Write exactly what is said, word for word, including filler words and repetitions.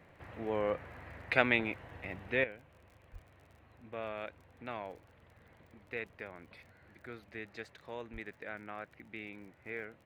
were coming in there, but now they don't, because they just called me that they are not being here.